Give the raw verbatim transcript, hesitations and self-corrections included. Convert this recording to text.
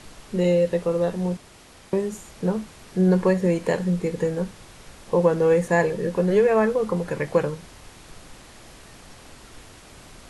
de recordar mucho, pues, ¿no? No puedes evitar sentirte, ¿no? O cuando ves algo. Cuando yo veo algo, como que recuerdo.